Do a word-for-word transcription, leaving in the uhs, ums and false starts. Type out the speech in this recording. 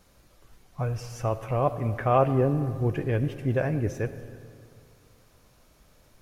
Als Satrap in Karien wurde er nicht wieder eingesetzt.